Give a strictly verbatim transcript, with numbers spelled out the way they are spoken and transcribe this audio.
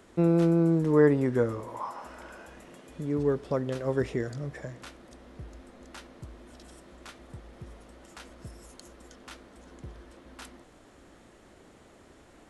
And where do you go? You were plugged in over here. Okay.